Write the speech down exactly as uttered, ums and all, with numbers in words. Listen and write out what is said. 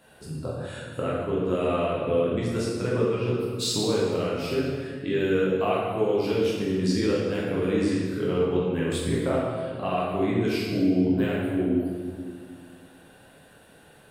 Da, tako da e, mislim da se treba držati svoje branše, jer ako želiš minimizirati nekakav rizik e, od neuspjeha, a ako ideš u nekakvu